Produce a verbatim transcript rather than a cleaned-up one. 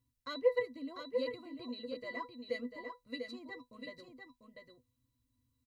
అభివృద్ధిలో ఎటువంటి నిలుపుదల, తెంపు, విచ్ఛేదం ఉండదు.